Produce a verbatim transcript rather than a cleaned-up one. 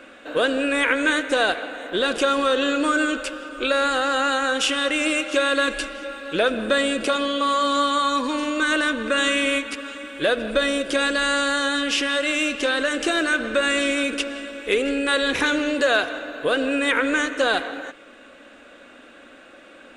والنعمة لك والملك لا شريك لك لبيك اللهم لبيك لبيك لا شريك لك لبيك إن الحمد والنعمة